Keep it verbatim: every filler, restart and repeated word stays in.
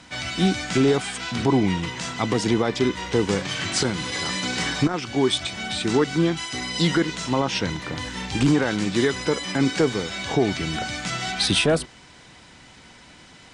и Лев Бруни, обозреватель ТВ-центра. Наш гость сегодня Игорь Малашенко, генеральный директор эн тэ вэ холдинга. Сейчас